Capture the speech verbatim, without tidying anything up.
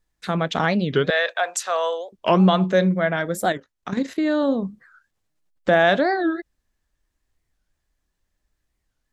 how much I needed it until a month in when I was like, I feel better.